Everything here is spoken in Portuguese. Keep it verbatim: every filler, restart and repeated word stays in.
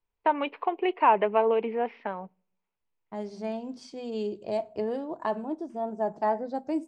Tá muito complicada a valorização. A gente, é, eu, há muitos anos atrás, eu já pensei